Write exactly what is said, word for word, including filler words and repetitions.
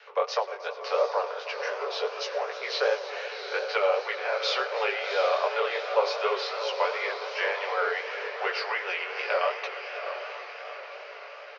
about something that uh, Prime Minister Trudeau said this morning. He said that uh, we'd have certainly uh, a million plus doses by the end of January, which really uh,